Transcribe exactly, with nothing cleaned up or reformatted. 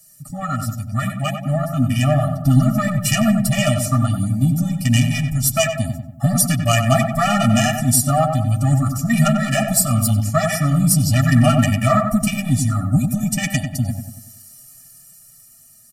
Corners of the Great White North and beyond, delivering chilling tales from a uniquely Canadian perspective. Hosted by Mike Brown and Matthew Stockton with over three hundred episodes and fresh releases every Monday, Dark Poutine is your weekly ticket to the